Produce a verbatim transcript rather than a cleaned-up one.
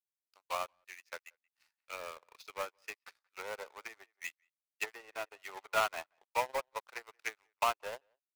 ਤੋਂ ਬਾਅਦ ਜਿਹੜੀ ਸਾਡੀ ਉਸ ਤੋਂ ਬਾਅਦ ਸਿੱਖ ਲੋਇਰ ਹੈ ਉਹਦੇ ਵਿੱਚ ਵੀ ਜਿਹੜੇ ਇਹਨਾਂ ਦਾ ਯੋਗਦਾਨ ਹੈ ਉਹ ਬਹੁਤ ਵੱਖਰੇ ਵੱਖਰੇ ਰੂਪਾਂ 'ਚ ਹੈ